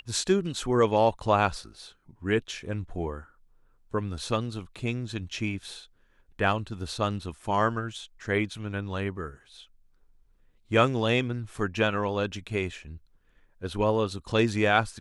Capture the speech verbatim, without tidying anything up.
The students were of all classes, rich and poor, from the sons of kings and chiefs down to the sons of farmers, tradesmen, and laborers. Young laymen for general education, as well as ecclesiastics